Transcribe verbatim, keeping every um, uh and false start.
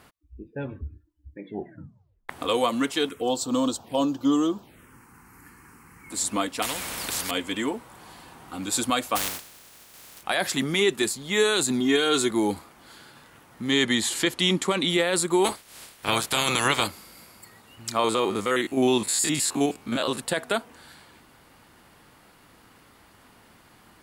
Hello, I'm Richard, also known as Pond Guru. This is my channel, this is my video, and this is my find. I actually made this years and years ago, maybe fifteen, twenty years ago. I was down the river. I was out with a very old C-scope metal detector.